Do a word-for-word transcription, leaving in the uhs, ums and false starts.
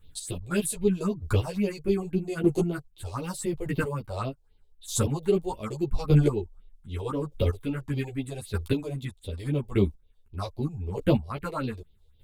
సబ్మెర్సిబుల్లో గాలి అయిపోయి ఉంటుంది అనుకున్న చాలా సేపటి తర్వాత సముద్రపు అడుగుభాగంలో ఎవరో తడుతున్నట్టు వినిపించిన శబ్దం గురించి చదివినప్పుడు నాకు నోట మాట రాలేదు.